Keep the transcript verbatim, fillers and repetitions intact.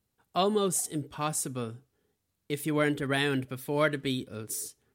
Almost impossible if you weren't around before the Beatles.